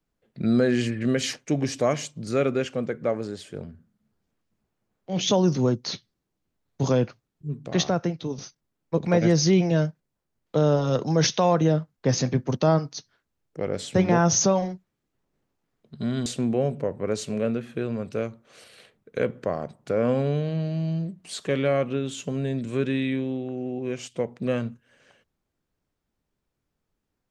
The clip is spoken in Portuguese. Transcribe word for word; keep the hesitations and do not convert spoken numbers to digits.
Mas, mas tu gostaste de zero a dez, quanto é que davas esse filme? Um sólido oito, porreiro. Porque Pá, está, tem tudo. Uma parece, comédiazinha, ah, uma história, que é sempre importante. parece-me Tem bom. a ação. Hum, parece-me bom, pá, parece-me um grande filme até. Epá, então se calhar sou um menino de vario este Top Gun.